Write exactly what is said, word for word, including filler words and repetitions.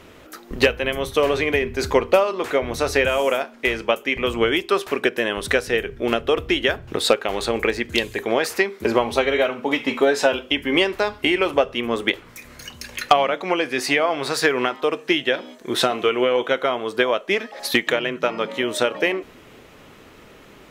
Ya tenemos todos los ingredientes cortados. Lo que vamos a hacer ahora es batir los huevitos porque tenemos que hacer una tortilla. Los sacamos a un recipiente como este. Les vamos a agregar un poquitico de sal y pimienta y los batimos bien. Ahora, como les decía, vamos a hacer una tortilla usando el huevo que acabamos de batir. Estoy calentando aquí un sartén.